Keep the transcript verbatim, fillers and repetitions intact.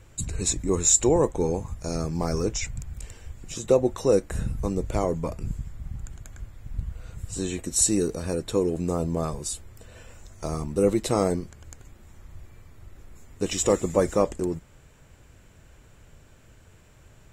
your historical uh, mileage, just double click on the power button. So as you can see, I had a total of nine miles. Um, but every time that you start the bike up, it will